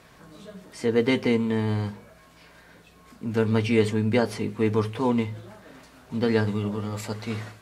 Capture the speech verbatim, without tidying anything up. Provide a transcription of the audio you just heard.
Se vedete in, in farmacia, su in piazza, quei portoni intagliati, quelli pure l'ho fatti io.